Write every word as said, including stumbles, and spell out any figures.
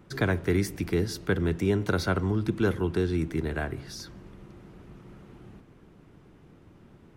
Les característiques permetien traçar múltiples rutes i itineraris.